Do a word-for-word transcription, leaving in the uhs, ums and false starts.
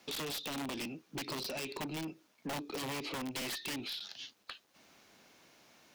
also stumbling because I couldn't look away from these things.